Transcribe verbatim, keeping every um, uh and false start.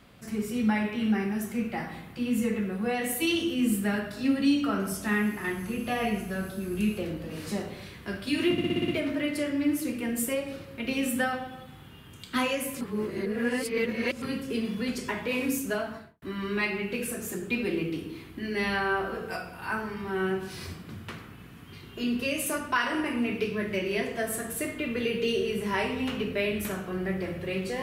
C by T minus theta. T is your temperature, where C is the Curie constant and theta is the Curie temperature. A Curie temperature means we can say it is the highest in which attains the magnetic susceptibility. Uh, um, In case of paramagnetic materials, the susceptibility is highly depends upon the temperature.